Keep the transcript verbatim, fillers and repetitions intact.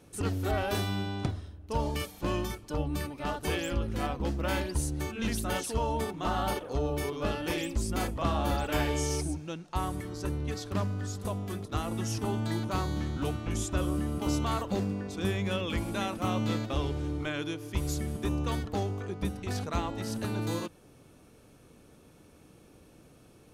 refrein. Toffe Tom gaat heel graag op reis. Liefst naar school, maar ook wel eens naar Parijs. Schoenen aan, zet je schrap, stappend naar de school toe gaan. Loop nu snel, pas maar op, twingeling, daar gaat de bel. Met de fiets, dit kan ook, dit is gratis en voor